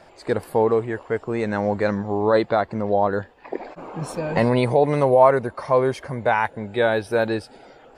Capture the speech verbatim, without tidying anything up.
Let's get a photo here quickly, and then we'll get them right back in the water. And when you hold them in the water, their colors come back, and guys, that is